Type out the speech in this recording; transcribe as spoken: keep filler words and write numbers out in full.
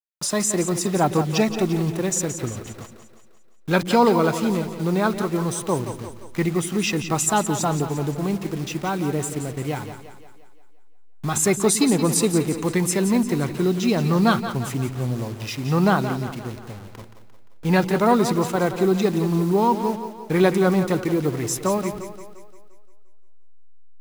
possa essere considerato oggetto di un interesse archeologico. L'archeologo alla fine non è altro che uno storico che ricostruisce il passato usando come documenti principali i resti materiali. Ma se è così, ne consegue che potenzialmente l'archeologia non ha confini cronologici, non ha limiti del tempo. In altre parole, si può fare archeologia di un luogo relativamente al periodo preistorico,